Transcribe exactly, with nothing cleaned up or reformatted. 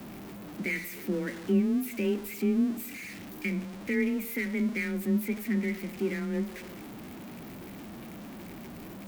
That's for in-state students, and thirty-seven thousand six hundred fifty dollars